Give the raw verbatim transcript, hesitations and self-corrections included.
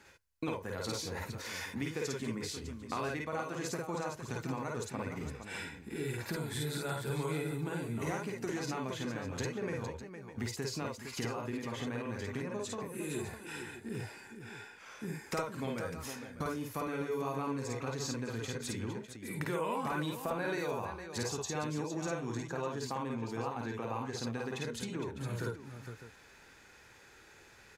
No teda zase, víte, co tím myslím. Ale vypadá to, že jste v pořádku, tak to mám radost, pane Green. Je to, že znáte moje jméno. Jak je to, že znám vaše jméno? Řekli mi ho. Vy jste snad chtěl, aby mi vaše jméno neřekli, nebo co? Tak moment. Paní Faneliová vám neřekla, že jsem dnes večer přijdu? Kdo? Paní Faneliová ze sociálního úřadu říkala, že s vámi mluvila a řekla vám, že jsem dnes večer přijdu.